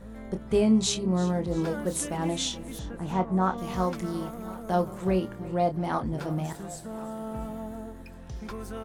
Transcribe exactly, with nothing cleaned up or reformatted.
But then she murmured in liquid Spanish, I had not beheld thee, thou great red mountain of a man.